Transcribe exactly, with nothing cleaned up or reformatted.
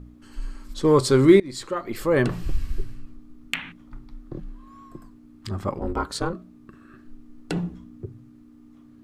So it's a really scrappy frame. Have that one back, son.